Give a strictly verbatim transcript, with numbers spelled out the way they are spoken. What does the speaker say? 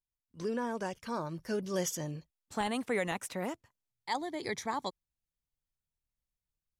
Blue Nile dot com, code LISTEN. Planning for your next trip? Elevate your travel